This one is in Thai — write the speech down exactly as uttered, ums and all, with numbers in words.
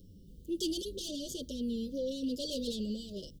จริงๆก็ต้องไปแล้วค่ะตอนนี้เพราะว่ามันก็เลยเวลามามากแล้ว